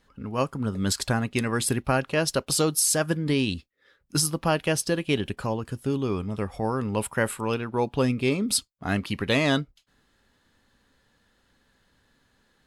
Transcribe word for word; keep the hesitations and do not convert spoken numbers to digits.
and welcome to the Miskatonic University Podcast, episode seventy. This is the podcast dedicated to Call of Cthulhu and other horror and Lovecraft-related role-playing games. I'm Keeper Dan.